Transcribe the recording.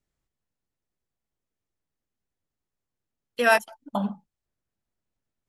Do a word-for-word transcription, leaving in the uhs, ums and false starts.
Eu acho que não.